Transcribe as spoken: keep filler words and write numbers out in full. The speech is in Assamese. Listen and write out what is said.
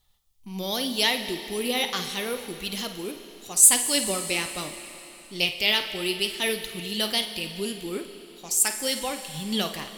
মই ইয়াৰ দুপৰীয়াৰ আহাৰৰ সুবিধাবোৰ সঁচাকৈ বৰ বেয়া পাওঁ। লেতেৰা পৰিৱেশ আৰু ধূলি লগা টেবুলবোৰ সঁচাকৈ বৰ ঘিণ লগা।